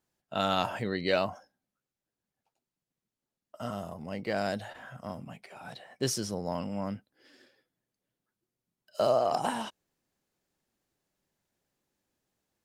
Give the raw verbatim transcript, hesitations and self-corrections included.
Uh, here we go. Oh my God. Oh my God. This is a long one. Uh